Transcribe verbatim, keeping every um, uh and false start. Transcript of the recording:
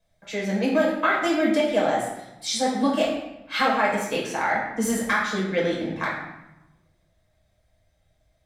And being like, aren't they ridiculous? She's like, look at how high the stakes are. This is actually really impactful.